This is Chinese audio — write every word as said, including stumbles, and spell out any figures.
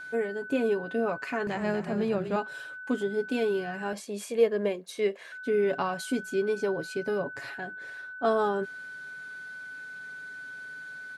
个人的电影我都有看的，还有他们有时候不只是电影啊，还有一系列的美剧，就是啊、呃续集那些我其实都有看。嗯、